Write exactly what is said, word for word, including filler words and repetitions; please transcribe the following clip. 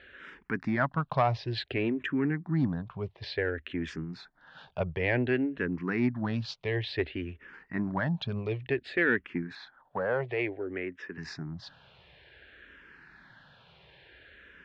But the upper classes came to an agreement with the Syracusans, abandoned and laid waste their city, and went and lived at Syracuse, where they were made citizens.